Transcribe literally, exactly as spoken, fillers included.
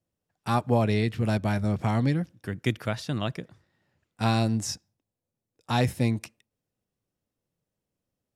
at what age would I buy them a power meter? Good, good question. Like it. And I think